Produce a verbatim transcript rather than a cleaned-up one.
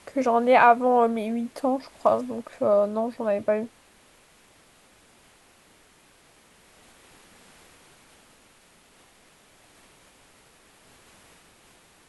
que j'en ai avant euh, mes huit ans, je crois. Donc euh, non, j'en avais pas eu.